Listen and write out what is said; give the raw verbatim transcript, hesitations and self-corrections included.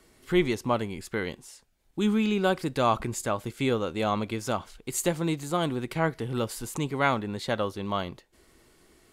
Previous modding experience. We really like the dark and stealthy feel that the armor gives off. It's definitely designed with a character who loves to sneak around in the shadows in mind.